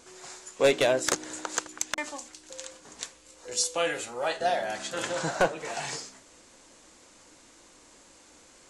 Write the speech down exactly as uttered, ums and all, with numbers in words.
Wait, guys. Careful. There's spiders right there, actually. Look at that.